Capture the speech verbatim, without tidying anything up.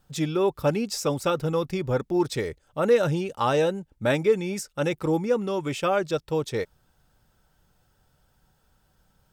જિલ્લો ખનિજ સંસાધનોથી ભરપૂર છે અને અહીં આયર્ન, મેંગેનીઝ અને ક્રોમિયમનો વિશાળ જથ્થો છે.